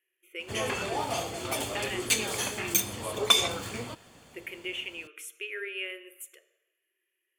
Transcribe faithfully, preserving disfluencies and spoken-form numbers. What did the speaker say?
the condition you experienced.